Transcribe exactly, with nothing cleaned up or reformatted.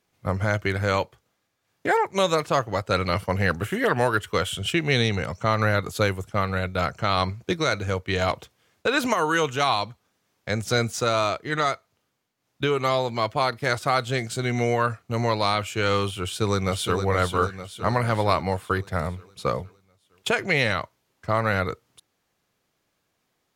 I'm happy to help. Yeah, I don't know that I talk about that enough on here, but if you got a mortgage question, shoot me an email, Conrad at save with conrad dot com. Be glad to help you out. That is my real job. And since, uh, you're not doing all of my podcast hijinks anymore, no more live shows or silliness, silliness or whatever, silliness or I'm going to have a lot more free time. So check me out, Conrad at